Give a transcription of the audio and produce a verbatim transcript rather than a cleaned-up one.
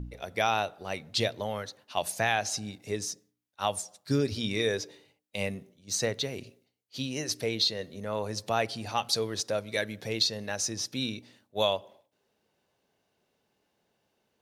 a guy like Jet Lawrence, how fast he his how good he is. And you said, Jay, he is patient. You know, his bike, he hops over stuff. You got to be patient. That's his speed. Well,